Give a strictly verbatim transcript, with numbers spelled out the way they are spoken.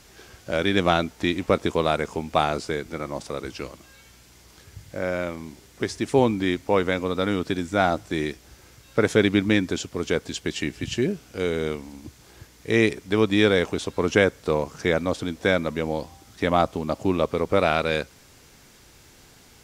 eh, rilevanti, in particolare comparse nella nostra regione. Eh, questi fondi poi vengono da noi utilizzati preferibilmente su progetti specifici eh, e devo dire che questo progetto, che al nostro interno abbiamo chiamato una culla per operare,